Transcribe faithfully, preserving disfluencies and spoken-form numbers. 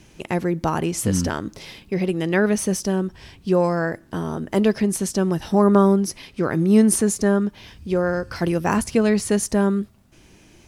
every body system. Mm. You're hitting the nervous system, your um, endocrine system with hormones, your immune system, your cardiovascular system.